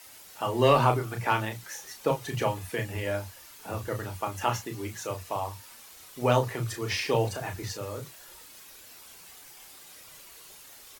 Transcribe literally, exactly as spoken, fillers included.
Hello Habit Mechanics, it's Doctor John Finn here. I hope you're having a fantastic week so far. Welcome to a shorter episode.